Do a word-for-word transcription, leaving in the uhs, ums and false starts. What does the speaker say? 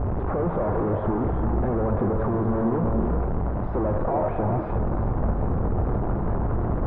Close Software Suite and go into the Tools menu, select Options,